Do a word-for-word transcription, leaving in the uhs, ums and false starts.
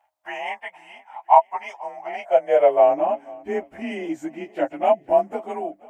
Paint गी अपनी उंगली कन्नै रलाना ते फ्ही इसगी चटना बंद करो।